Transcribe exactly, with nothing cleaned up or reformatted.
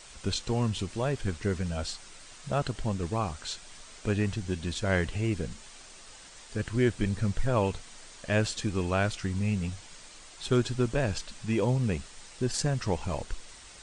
The storms of life have driven us, not upon the rocks, but into the desired haven, that we have been compelled, as to the last remaining, so to the best, the only, the central help,